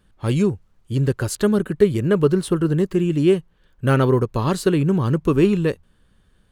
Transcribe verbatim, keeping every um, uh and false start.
ஐயோ! இந்த கஸ்டமர்கிட்ட என்ன பதில் சொல்றதுனே தெரியலயே, நான் அவரோட பார்சல இன்னும் அனுப்பவே இல்ல.